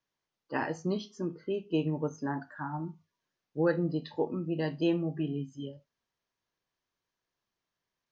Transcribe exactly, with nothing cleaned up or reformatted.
Da es nicht zum Krieg gegen Russland kam, wurden die Truppen wieder demobilisiert.